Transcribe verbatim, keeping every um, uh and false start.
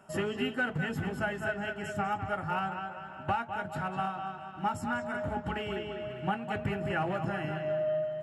शिव जी का वेशभूषा ऐसा है कि सांप कर हार, बाघ कर छाला, मसना कर खोपड़ी मन के पिन आवत है।